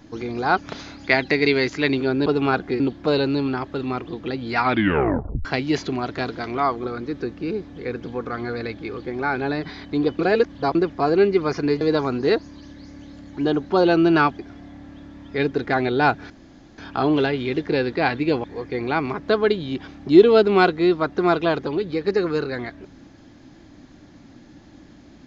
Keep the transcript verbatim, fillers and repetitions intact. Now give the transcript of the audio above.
ஓகேங்களா. கேட்டகரி வைஸில் நீங்கள் வந்து முப்பது மார்க்கு முப்பதுலேருந்து நாற்பது மார்க்குக்குள்ளே யார் ஹையஸ்ட் மார்க்காக இருக்காங்களோ அவங்கள வந்து தூக்கி எடுத்து போட்டுருவாங்க வேலைக்கு. ஓகேங்களா. அதனால் நீங்கள் பிறகு வந்து பதினஞ்சு பர்சன்டேஜ் வீதம் வந்து இந்த முப்பதுலேருந்து நாற்பது எடுத்திருக்காங்கல்ல அவங்கள எடுக்கிறதுக்கு அதிக. ஓகேங்களா. மற்றபடி இருபது மார்க்கு பத்து மார்க்கெலாம் எடுத்தவங்க எக்கச்சக்க பேர் இருக்காங்க.